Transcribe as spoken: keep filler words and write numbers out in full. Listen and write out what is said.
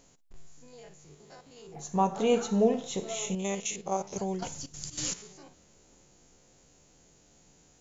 смотреть мультик щенячий патруль